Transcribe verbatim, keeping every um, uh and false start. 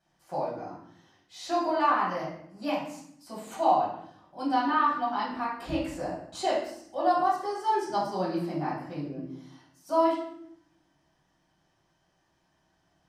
Schokolade, jetzt, sofort. Und danach noch ein paar Kekse, Chips oder was wir sonst noch so in die Finger kriegen. Solch